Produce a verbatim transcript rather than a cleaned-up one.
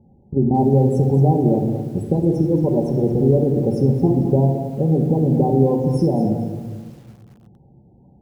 Primaria y secundaria establecido por la Secretaría de Educación Pública en el calendario oficial.